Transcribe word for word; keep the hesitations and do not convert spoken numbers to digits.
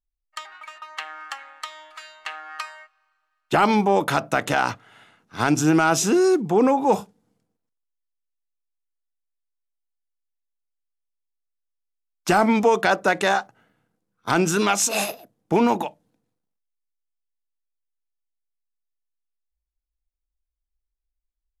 ジャンボ買ったきゃあんずますぼのご。ジャンボ買ったきゃあんずますぼのご。